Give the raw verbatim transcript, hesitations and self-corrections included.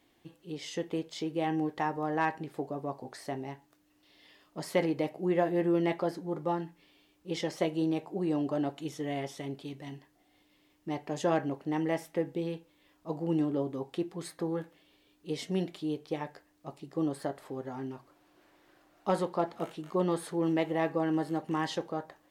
és sötétség elmúltával látni fog a vakok szeme. A szelídek újra örülnek az Úrban, és a szegények újonganak Izrael szentjében. Mert a zsarnok nem lesz többé, a gúnyolódó kipusztul, és mind kiírtják, akik gonoszat forralnak. Azokat, akik gonoszul megrágalmaznak másokat,